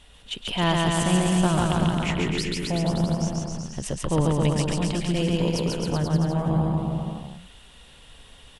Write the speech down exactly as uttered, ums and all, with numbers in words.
She casts the same thought on troops' forms, as a poet makes twenty fables with one moral.